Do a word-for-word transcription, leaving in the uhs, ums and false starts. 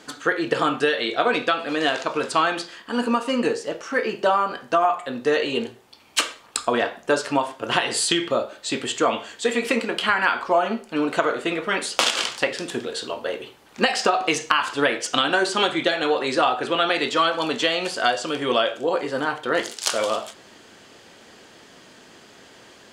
It's pretty darn dirty. I've only dunked them in there a couple of times, and look at my fingers. They're pretty darn dark and dirty, and oh yeah, it does come off, but that is super, super strong. So if you're thinking of carrying out a crime and you want to cover up your fingerprints, take some Twiglets along, baby. Next up is After Eights, and I know some of you don't know what these are, because when I made a giant one with James, uh, some of you were like, what is an After Eight? So uh,